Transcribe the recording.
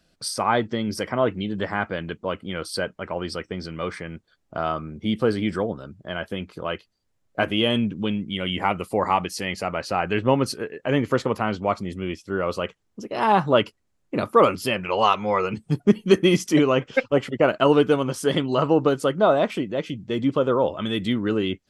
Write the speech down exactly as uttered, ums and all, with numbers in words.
side things that kind of like needed to happen to like, you know, set like all these like things in motion. Um, he plays a huge role in them. And I think like at the end, when, you know, you have the four hobbits standing side by side, there's moments, I think the first couple of times watching these movies through, I was like, I was like, ah, like, you know, Frodo and Sam did a lot more than, than these two. Like, like should we kind of elevate them on the same level? But it's like, no, they actually, they actually, they do play their role. I mean, they do really